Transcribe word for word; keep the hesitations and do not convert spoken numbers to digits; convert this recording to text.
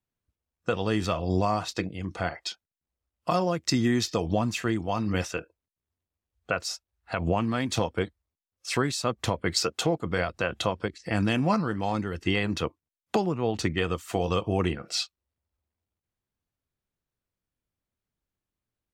that leaves a lasting impact. I like to use the one three one method. That's have one main topic, three subtopics that talk about that topic, and then one reminder at the end to pull it all together for the audience.